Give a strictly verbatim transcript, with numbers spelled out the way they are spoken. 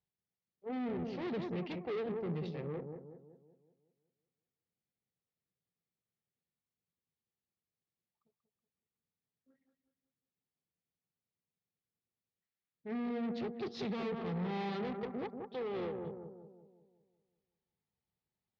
うん、そうですね、結構よんぷんでしたよ。うーん、ちょっと違うかな。なんかもっと